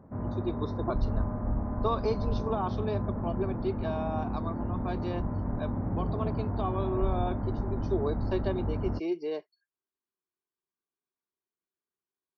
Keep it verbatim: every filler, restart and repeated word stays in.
ঠিকই বুঝতে পারছি না। তো এই জিনিসগুলো আসলে একটা প্রবলেমেটিক। আ আমার মনে হয় যে আ বর্তমানে কিন্তু আমার আ কিছু, কিছু ওয়েবসাইট আমি দেখেছি যে